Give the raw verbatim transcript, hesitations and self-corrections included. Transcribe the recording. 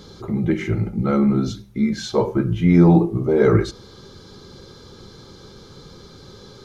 condition known as esophageal varices.